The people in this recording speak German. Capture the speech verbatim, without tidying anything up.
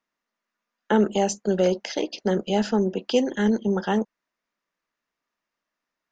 Am Ersten Weltkrieg nahm er von Beginn an im Rang